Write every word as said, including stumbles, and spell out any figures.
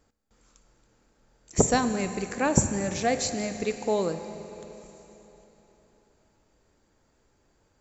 Самые прекрасные ржачные приколы.